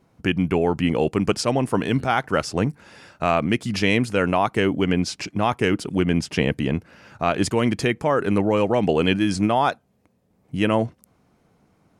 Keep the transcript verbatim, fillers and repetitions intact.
forbidden door being open, but someone from Impact Wrestling, uh, Mickie James, their knockout women's knockout women's champion, uh, is going to take part in the Royal Rumble, and it is not, you know,